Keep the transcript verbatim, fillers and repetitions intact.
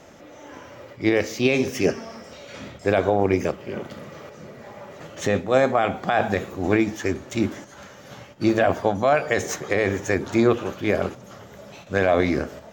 y de ciencia de la comunicación. Se puede palpar, descubrir, sentir y transformar el, el sentido social de la vida.